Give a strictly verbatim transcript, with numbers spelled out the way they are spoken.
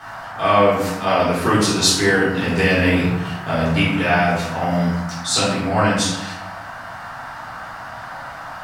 of uh, the fruits of the Spirit, and then a uh, deep dive on Sunday mornings.